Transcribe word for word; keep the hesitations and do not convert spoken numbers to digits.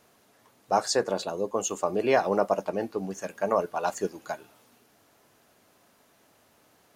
Bach se trasladó con su familia a un apartamento muy cercano al palacio ducal.